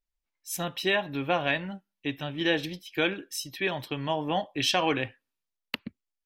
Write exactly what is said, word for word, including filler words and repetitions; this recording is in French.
Saint-Pierre-de-Varennes est un village viticole situé entre Morvan et Charolais.